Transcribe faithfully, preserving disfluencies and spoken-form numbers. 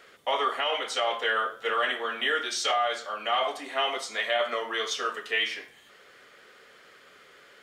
Other helmets out there that are anywhere near this size are novelty helmets, and they have no real certification.